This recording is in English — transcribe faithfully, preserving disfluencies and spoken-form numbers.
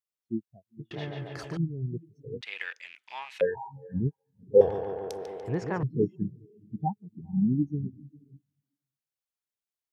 Cleveland commentator and author. In this conversation, we talk about the amazing